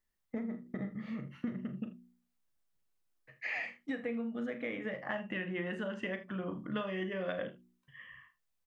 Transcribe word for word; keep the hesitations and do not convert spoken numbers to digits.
Yo tengo un buzo que dice Anti-Oribe Social Club, lo voy a llevar.